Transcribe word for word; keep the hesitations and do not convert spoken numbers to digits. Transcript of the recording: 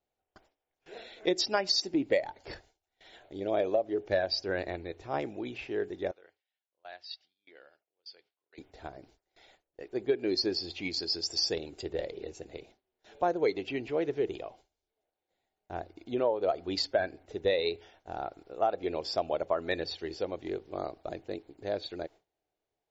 It's nice to be back. You know, I love your pastor, and the time we shared together last year was a great time. The good news is, is Jesus is the same today, isn't he? By the way, did you enjoy the video? Uh, you know, we spent today, uh, a lot of you know somewhat of our ministry. Some of you, uh, I think, Pastor and I